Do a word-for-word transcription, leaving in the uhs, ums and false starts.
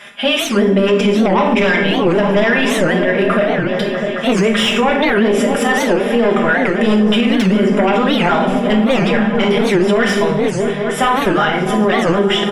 Haseman made his long journey with a very slender equipment, his extraordinarily successful fieldwork being due to his bodily health and vigor and his resourcefulness, self-reliance, and resolution.